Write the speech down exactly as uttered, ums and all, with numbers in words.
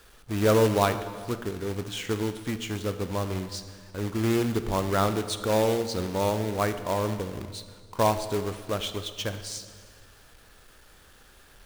The yellow light flickered over the shriveled features of the mummies and gleamed upon rounded skulls and long white arm bones crossed over fleshless chests.